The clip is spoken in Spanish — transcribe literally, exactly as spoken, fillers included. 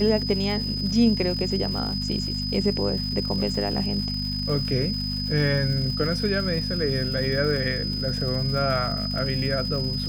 El que tenía Jin, creo que se llamaba. Sí, sí, sí. Ese poder de convencer a la gente. Ok. Eh, con eso ya me dice la, la idea de la segunda habilidad o